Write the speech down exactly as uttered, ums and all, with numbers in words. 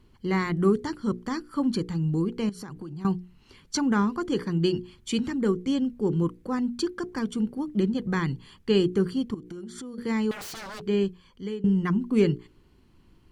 là đối tác hợp tác không trở thành mối đe dọa của nhau. Trong đó có thể khẳng định chuyến thăm đầu tiên của một quan chức cấp cao Trung Quốc đến Nhật Bản kể từ khi Thủ tướng Suga Yoshihide lên nắm quyền